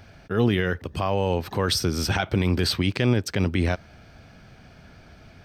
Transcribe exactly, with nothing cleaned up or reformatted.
earlier, the powwow, of course, is happening this weekend. It's going to be happening